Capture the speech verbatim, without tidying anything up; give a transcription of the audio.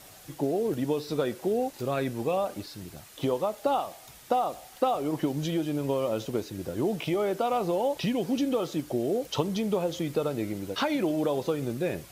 있고 리버스가 있고 드라이브가 있습니다. 기어가 딱, 딱, 딱 이렇게 움직여지는 걸 알 수가 있습니다. 이 기어에 따라서 뒤로 후진도 할 수 있고 전진도 할 수 있다는 얘기입니다. 하이 로우라고 써 있는데